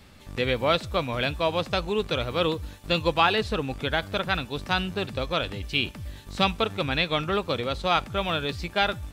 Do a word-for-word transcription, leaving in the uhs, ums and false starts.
तेबे वयस्क महिला अवस्था गुरुतर हेबारु तांको बालेश्वर मुख्य डाक्तरखाना को स्थानांतरित करा जायछि। संपर्क माने गंडोल करने सह आक्रमण शिकार